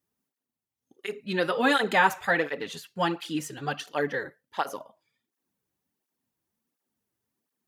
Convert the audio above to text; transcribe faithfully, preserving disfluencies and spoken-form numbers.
it, you know, the oil and gas part of it is just one piece in a much larger puzzle.